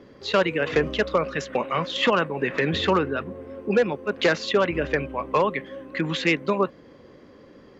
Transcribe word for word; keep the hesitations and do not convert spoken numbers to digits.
sur Aligre F M quatre-vingt-treize point un, sur la bande F M, sur le D A B, ou même en podcast sur aligrefm point org, que vous soyez dans votre